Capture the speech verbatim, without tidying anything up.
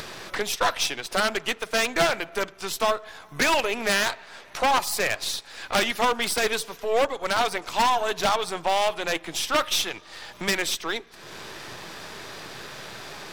construction. It's time to get the thing done, to, to, to start building that process. Uh, you've heard me say this before, but when I was in college, I was involved in a construction ministry.